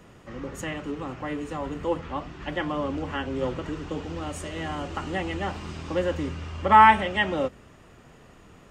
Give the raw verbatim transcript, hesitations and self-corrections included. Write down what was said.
độ xe các thứ và quay video bên tôi. Đó, anh em mà mua hàng nhiều các thứ thì tôi cũng sẽ tặng nha anh em nhá. Còn bây giờ thì bye bye, hẹn anh em ở